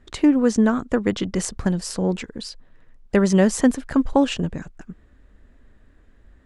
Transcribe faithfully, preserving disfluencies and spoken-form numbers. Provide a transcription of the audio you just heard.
Fortitude was not the rigid discipline of soldiers. There was no sense of compulsion about them.